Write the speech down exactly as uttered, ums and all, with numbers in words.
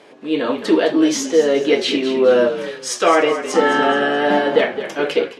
you know, to at least uh, get you uh, started uh, there. Okay.